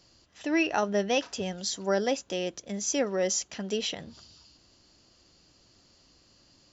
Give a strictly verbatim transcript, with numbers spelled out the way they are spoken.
Three of the victims were listed in serious condition.